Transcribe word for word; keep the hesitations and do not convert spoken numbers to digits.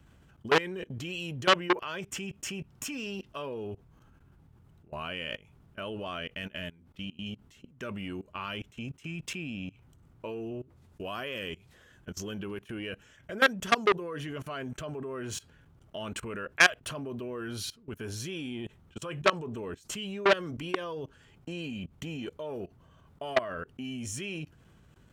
Lynn, D E W I T T T O Y A. L Y N N D E W I T T T O Y A. That's Lynn DeWittuya. And then Tumbledores, you can find Tumbledores on Twitter at Tumbledores with a Z, just like Dumbledore's. T U M B L E D O R E Z.